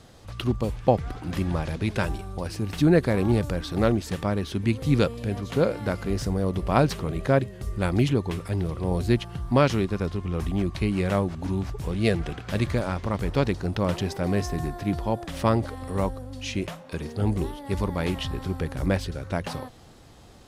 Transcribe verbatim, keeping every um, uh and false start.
trupă pop din Marea Britanie. O aserțiune care mie personal mi se pare subiectivă, pentru că, dacă e să mă iau după alți cronicari, la mijlocul anilor nouăzeci, majoritatea trupelor din U K erau groove-oriented, adică aproape toate cântau acest amestec de trip-hop, funk, rock și rhythm and blues. E vorba aici de trupe ca Massive Attack sau